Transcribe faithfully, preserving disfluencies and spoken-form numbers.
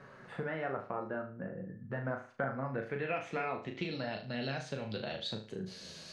för mig i alla fall den, den mest spännande. För det rasslar alltid till när jag, när jag läser om det där. Så att